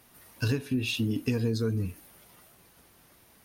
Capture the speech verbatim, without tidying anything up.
Réfléchis et raisonnez.